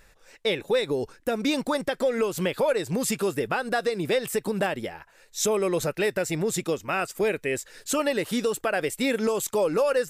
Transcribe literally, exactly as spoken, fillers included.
El juego también cuenta con los mejores músicos de banda de nivel secundaria. Solo los atletas y músicos más fuertes son elegidos para vestir los colores